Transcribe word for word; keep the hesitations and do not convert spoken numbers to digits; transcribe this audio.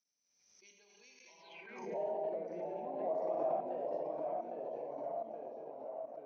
In the week of